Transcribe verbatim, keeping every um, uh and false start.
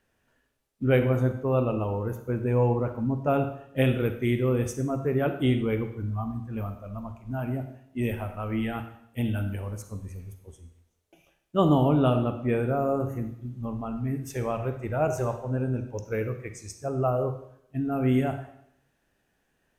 luego hacer todas las labores pues, de obra como tal, el retiro de este material y luego pues, nuevamente levantar la maquinaria y dejar la vía en las mejores condiciones posibles. No, no, la, la piedra normalmente se va a retirar, se va a poner en el potrero que existe al lado en la vía